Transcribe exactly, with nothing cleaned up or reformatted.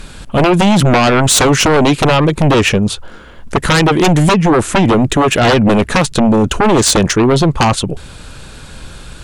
Under these modern social and economic conditions, the kind of individual freedom to which I had been accustomed in the twentieth century was impossible.